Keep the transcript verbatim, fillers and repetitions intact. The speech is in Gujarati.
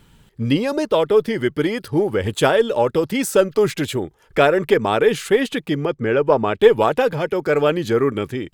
નિયમિત ઓટોથી વિપરીત, હું વહેંચાયેલ ઓટોથી સંતુષ્ટ છું કારણ કે મારે શ્રેષ્ઠ કિંમત મેળવવા માટે વાટાઘાટો કરવાની જરૂર નથી.